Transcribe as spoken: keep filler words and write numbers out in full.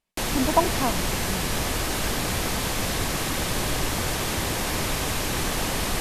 มันก็ต้องทำ